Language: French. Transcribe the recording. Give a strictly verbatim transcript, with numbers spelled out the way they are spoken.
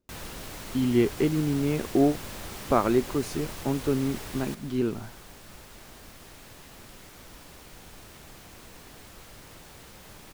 Il est éliminé au par l'Écossais Anthony McGill.